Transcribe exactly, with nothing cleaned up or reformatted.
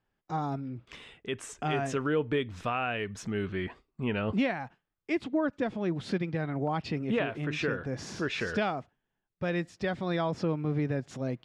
Um, it's it's uh, a real big vibes movie, you know? Yeah. It's worth definitely sitting down and watching if yeah, you're into for sure. this for sure. stuff. But it's definitely also a movie that's like,